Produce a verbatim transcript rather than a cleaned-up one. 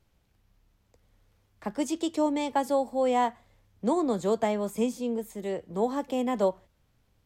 核磁気共鳴画像法や脳の状態をセンシングする脳波計など、